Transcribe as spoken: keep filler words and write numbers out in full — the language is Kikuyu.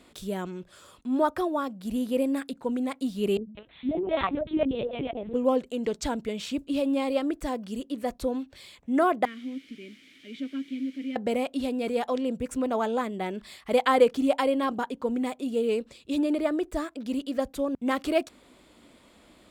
kia mwaka wa ngiri igĩrĩ na ikũmi na igĩrĩ World Indoor Championship ihenya rĩa mita ngiri ithatũ no ndahotire agicoka akĩhanyũka rĩa mbere ihenya rĩa Olympics mwena wa London harĩa arĩkirie arĩ namba ikũmi na igĩrĩ ihenya-inĩ rĩa mita ngiri ithatũ na akĩrĩkia